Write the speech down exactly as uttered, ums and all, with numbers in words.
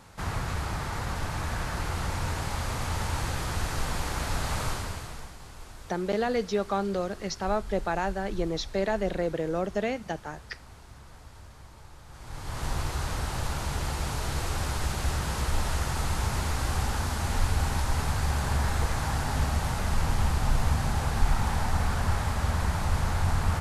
També la Legió Còndor estava preparada i en espera de rebre l'ordre d'atac.